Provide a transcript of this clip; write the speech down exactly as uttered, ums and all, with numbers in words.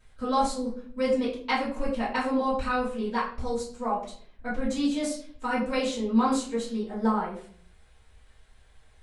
Colossal, rhythmic, ever quicker, ever more powerfully that pulse throbbed, a prodigious vibration monstrously alive.